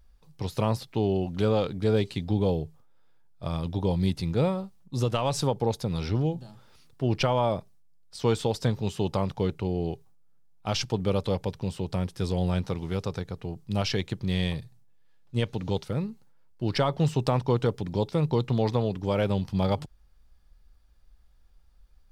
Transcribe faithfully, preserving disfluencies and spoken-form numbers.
пространството, гледа, гледайки Google, uh, Google митинга, задава се въпросите на живо, да. Получава свой собствен консултант, който аз ще подбера този път консултантите за онлайн търговията, тъй като нашия екип не е, не е подготвен. Получава консултант, който е подготвен, който може да му отговаря и да му помага